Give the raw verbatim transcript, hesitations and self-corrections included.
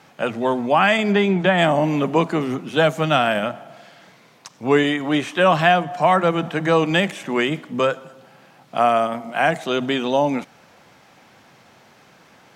As we're winding down the book of Zephaniah, we we still have part of it to go next week, but uh, actually it'll be the longest.